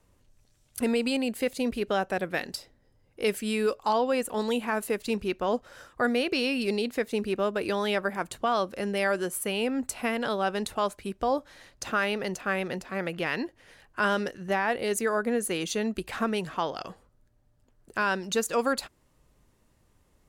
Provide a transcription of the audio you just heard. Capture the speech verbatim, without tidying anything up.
And maybe you need fifteen people at that event. If you always only have fifteen people, or maybe you need fifteen people, but you only ever have twelve, and they are the same ten, eleven, twelve people time and time and time again, um, that is your organization becoming hollow. Um, just over time.